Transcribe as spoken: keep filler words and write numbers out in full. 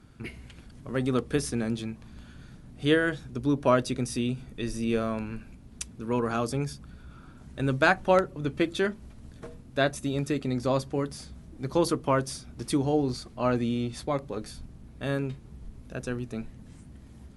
a regular piston engine. Here, the blue parts you can see is the um, the rotor housings. And the back part of the picture, that's the intake and exhaust ports. The closer parts, the two holes, are the spark plugs. And that's everything.